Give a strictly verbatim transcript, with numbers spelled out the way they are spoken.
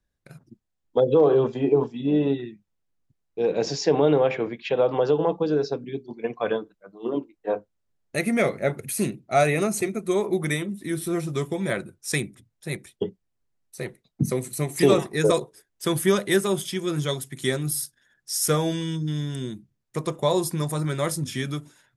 Mas ô, eu vi, eu vi. é, Essa semana, eu acho, eu vi que tinha dado mais alguma coisa dessa briga do Grêmio com a Arana, cara. Não lembro o que que era. É que, meu, é, tipo assim, a Arena sempre tratou o Grêmio e o seu torcedor como merda. Sempre, sempre, sempre. São, são Sim, filas exau, são fila exaustivas em jogos pequenos, são protocolos que não fazem o menor sentido.